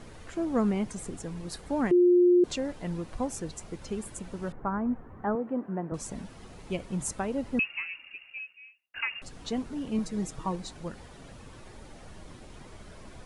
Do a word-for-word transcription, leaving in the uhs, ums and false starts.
True romanticism was foreign to nature and repulsive to the tastes of the refined, elegant Mendelssohn, yet in spite of him, gently into his polished work.